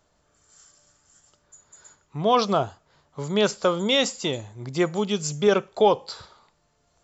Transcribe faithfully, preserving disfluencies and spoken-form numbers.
можно вместо вместе где будет сберкот